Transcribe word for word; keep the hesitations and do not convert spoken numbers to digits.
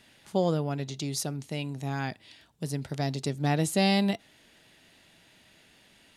I wanted to do something that was in preventative medicine.